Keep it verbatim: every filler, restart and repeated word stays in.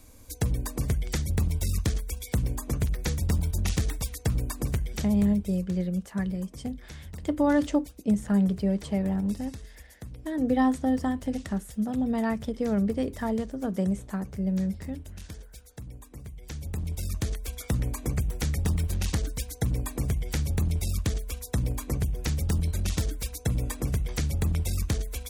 Ben yer diyebilirim İtalya için. Bir de bu ara çok insan gidiyor çevremde. Yani biraz da özentelik aslında ama merak ediyorum. Bir de İtalya'da da deniz tatili mümkün.